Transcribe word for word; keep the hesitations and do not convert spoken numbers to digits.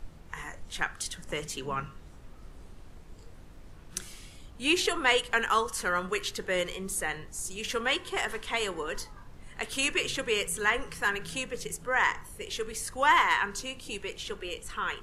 uh, chapter thirty-one. You shall make an altar on which to burn incense. You shall make it of acacia wood. A cubit shall be its length, and a cubit its breadth. It shall be square, and two cubits shall be its height.